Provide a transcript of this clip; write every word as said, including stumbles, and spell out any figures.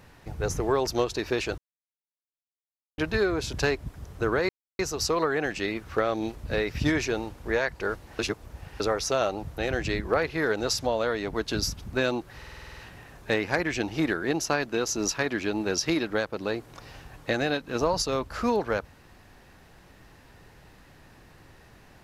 That's the world's most efficient. What to do is to take the rays of solar energy from a fusion reactor, which is our sun, the energy right here in this small area, which is then a hydrogen heater. Inside this is hydrogen that's heated rapidly, and then it is also cooled rapidly.